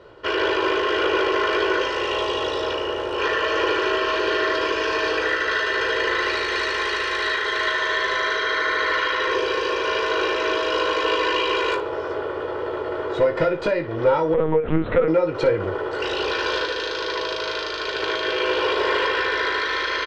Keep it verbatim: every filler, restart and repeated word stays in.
So I cut a table. Now what I'm going to do is cut another table.